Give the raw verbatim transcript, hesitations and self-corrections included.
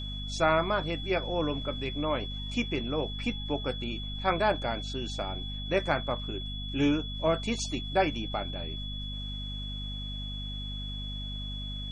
สามารถเฮ็ดเวียกโอ้ลมกับเด็กน้อยที่เป็นโรคผิดปกติทางด้านการสื่อสารและการประพฤติหรือออทิสติกได้ดีปานใด